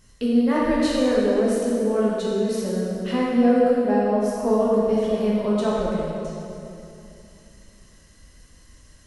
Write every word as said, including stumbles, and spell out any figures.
In an aperture of the western wall of Jerusalem hang the oaken bells called the Bethlehem or Jopplegate.